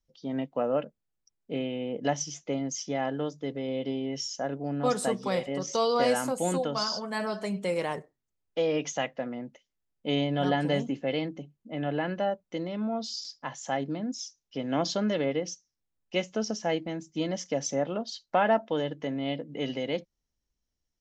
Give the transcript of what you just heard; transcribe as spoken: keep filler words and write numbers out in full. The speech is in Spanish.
aquí en Ecuador, eh, la asistencia, los deberes, Por algunos supuesto, talleres todo te dan eso suma puntos. una nota integral. Exactamente. En Ok, Holanda es diferente. En Holanda tenemos assignments que no son deberes, que estos assignments tienes que hacerlos para poder tener el derecho